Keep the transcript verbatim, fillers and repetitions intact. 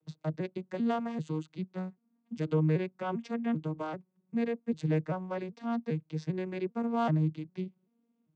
ਅਤੇ ਇਕੱਲਾ ਮਹਿਸੂਸ ਕੀਤਾ। ਜਦੋਂ ਮੇਰੇ ਕੰਮ ਛੱਡਣ ਤੋਂ ਬਾਅਦ ਮੇਰੇ ਪਿਛਲੇ ਕੰਮ ਵਾਲੀ ਥਾਂ 'ਤੇ ਕਿਸੇ ਨੇ ਮੇਰੀ ਪਰਵਾਹ ਨਹੀਂ ਕੀਤੀ।